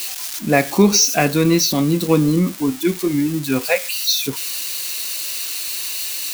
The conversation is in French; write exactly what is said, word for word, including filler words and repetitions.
La course a donné son hydronyme aux deux communes de Recques-sur-Foix.